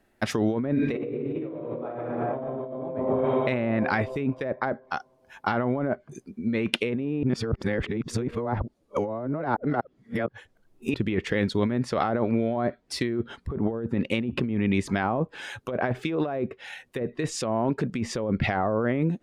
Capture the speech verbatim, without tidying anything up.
natural woman. They, and I think that I I, I don't want to make any necessary so if I or not to be a trans woman, so I don't want to put words in any community's mouth, but I feel like that this song could be so empowering